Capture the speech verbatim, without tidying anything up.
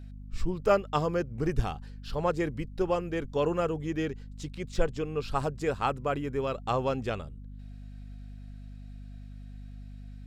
সুলতান আহমেদ মৃধা সমাজের বিত্তবানদের করোনা রোগীদের চিকিৎসার জন্য সাহায্যের হাত বাড়িয়ে দেওয়ার আহ্বান জানান।